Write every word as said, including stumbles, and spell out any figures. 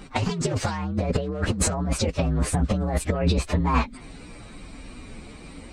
I think you'll find that they will console Mister Finn with something less gorgeous than that.